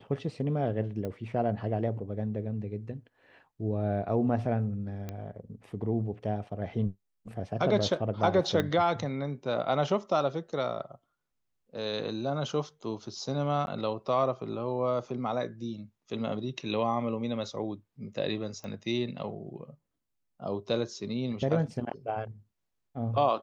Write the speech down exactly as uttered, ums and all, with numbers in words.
تدخلش السينما غير لو في فعلا حاجة عليها بروباجندا جامدة جدا، و... او مثلا آه، في جروب وبتاع فرايحين، فساعتها حاجة تش... بتفرج بقى على حاجة الفيلم في تشجعك السينما. ان انت، انا شفت على فكرة، آه، اللي انا شفته في السينما، لو تعرف اللي هو فيلم علاء الدين، فيلم امريكي اللي هو عمله مينا مسعود من تقريبا سنتين او او ثلاث سنين، مش عارف. تقريبا سمعت عنه. اه. اه